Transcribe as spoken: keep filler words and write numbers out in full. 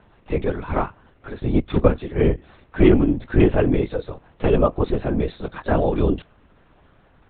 해결을 하라. 그래서 이 두 가지를 그의, 문, 그의 삶에 있어서 델레마코스의 삶에 있어서 가장 어려운